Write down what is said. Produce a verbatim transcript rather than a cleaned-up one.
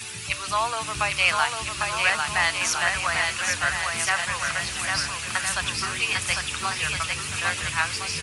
It was all over by daylight. All over by daylight. Men sped away at the river, several rivers, and such booty as they could plunder from the houses.